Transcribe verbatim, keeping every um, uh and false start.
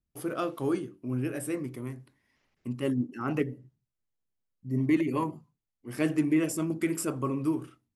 فرقه قويه ومن غير اسامي كمان. انت ال... عندك ديمبلي، اه. وخالد ديمبلي اصلا ممكن يكسب بالون دور.